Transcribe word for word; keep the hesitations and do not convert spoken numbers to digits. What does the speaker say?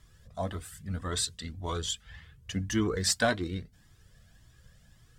out of university was to do a study